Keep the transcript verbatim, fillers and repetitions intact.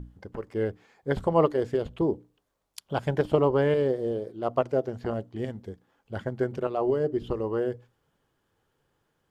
Porque es como lo que decías tú. La gente solo ve eh, la parte de atención al cliente. La gente entra a la web y solo ve